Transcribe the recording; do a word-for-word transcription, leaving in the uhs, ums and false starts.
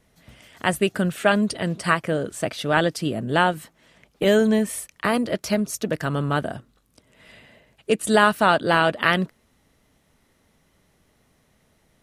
As they confront and tackle sexuality and love, illness and attempts to become a mother. It's laugh out loud and